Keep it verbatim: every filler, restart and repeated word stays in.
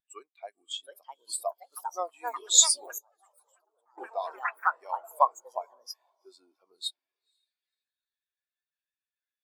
昨天台股其实涨不少，那就有新闻，中国大陆要放宽，就是他们是